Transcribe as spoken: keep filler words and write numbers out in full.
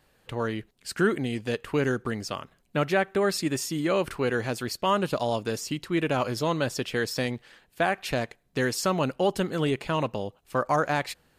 scrutiny that Twitter brings on. Now, Jack Dorsey, the C E O of Twitter, has responded to all of this. He tweeted out his own message here saying, "Fact check, there is someone ultimately accountable for our actions